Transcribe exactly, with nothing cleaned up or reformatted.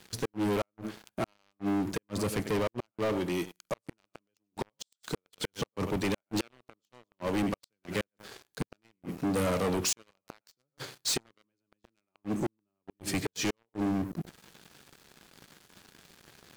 estem millorant en temes d'efecte hivernacle, vull dir, al final també és un cost que després repercutirà ja no tan sols amb el vint per cent aquest que tenim de reducció de la taxa, sinó que a més a més generarà una bonificació, un